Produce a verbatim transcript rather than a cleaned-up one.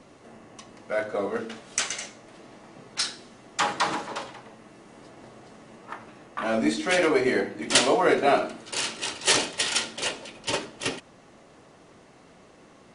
back cover. Now this tray over here, you can lower it down.